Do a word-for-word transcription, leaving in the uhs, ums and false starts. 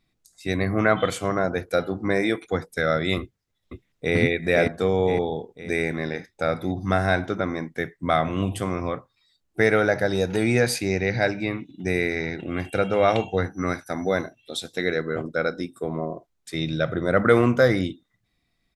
Si eres una persona de estatus medio, pues te va bien. Ujú. Eh, de alto, de en el estatus más alto también te va mucho mejor. Pero la calidad de vida, si eres alguien de un estrato bajo, pues no es tan buena. Entonces te quería preguntar a ti como, si la primera pregunta y